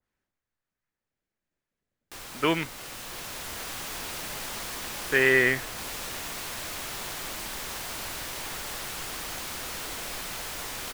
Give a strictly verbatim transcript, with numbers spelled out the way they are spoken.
Doom. Sí.